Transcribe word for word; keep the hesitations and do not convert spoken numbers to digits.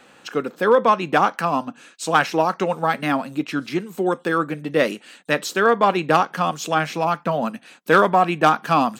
Just go to therabody.com slash locked on right now and get your Gen four Theragun today. That's therabody.com slash locked on. Therabody dot com